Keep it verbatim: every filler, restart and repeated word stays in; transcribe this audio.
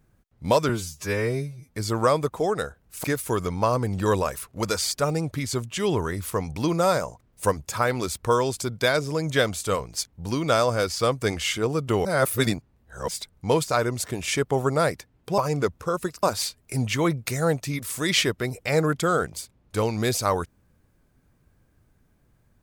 Mother's Day is around the corner. Gift for the mom in your life with a stunning piece of jewelry from Blue Nile. From timeless pearls to dazzling gemstones, Blue Nile has something she'll adore. Most items can ship overnight. Find the perfect plus. Enjoy guaranteed free shipping and returns. Don't miss our